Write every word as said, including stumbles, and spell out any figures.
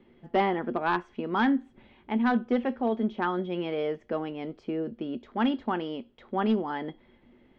been over the last few months and how difficult and challenging it is going into the twenty twenty twenty-one